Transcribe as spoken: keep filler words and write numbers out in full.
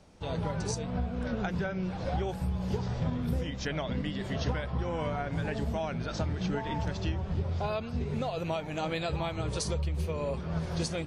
Yeah, great to see. And um, your future, not immediate future, but your um, eligible for Ireland, is that something which would interest you? Um, not at the moment. I mean, at the moment, I'm just looking for just looking